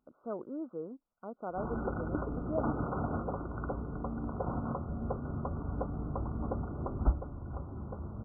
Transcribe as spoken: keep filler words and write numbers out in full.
It's so easy, I thought I would begin at the beginning.